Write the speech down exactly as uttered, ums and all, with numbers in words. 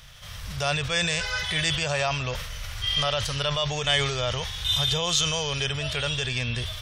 దానిపైనే టీడీపీ హయాంలో నారా చంద్రబాబు నాయుడు గారు హజ్ హౌస్ను నిర్మించడం జరిగింది.